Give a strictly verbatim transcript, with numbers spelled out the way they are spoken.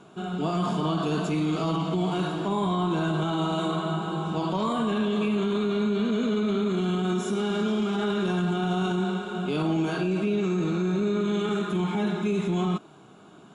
وأخرجت الأرض أثقالها وقال الإنسان ما لها يومئذ تحدث